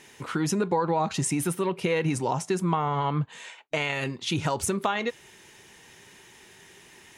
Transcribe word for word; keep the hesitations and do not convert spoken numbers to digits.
Cruising the boardwalk, she sees this little kid. He's lost his mom, and she helps him find it.